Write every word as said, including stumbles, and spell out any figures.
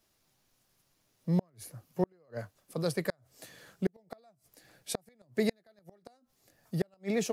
Μάλιστα. Πολύ ωραία. Φανταστικά. Λοιπόν, καλά. Σ' αφήνω. Πήγαινε, κάνε βόλτα για να μιλήσω